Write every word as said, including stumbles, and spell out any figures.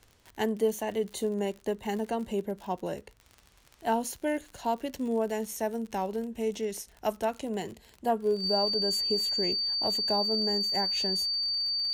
and decided to make the Pentagon paper public. Ellsberg copied more than seven thousand pages of documents that revealed the history of government's actions